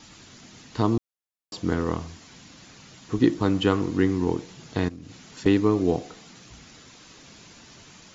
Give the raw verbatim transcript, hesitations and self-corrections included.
Taman Mas Merah, Bukit Panjang Ring Road and Faber Walk.